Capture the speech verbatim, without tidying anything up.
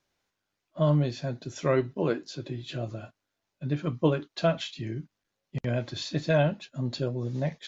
Armies had to throw bullets at each other, and if a bullet touched you, you had to sit out until the next